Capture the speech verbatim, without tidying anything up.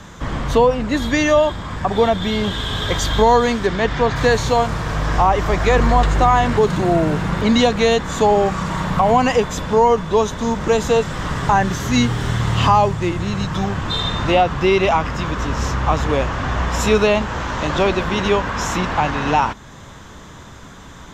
So in this video, I'm gonna be exploring the metro station. Uh, if I get much time, go to India Gate. So I want to explore those two places and see how they really do their daily activities as well. See you then. Enjoy the video, sit and relax.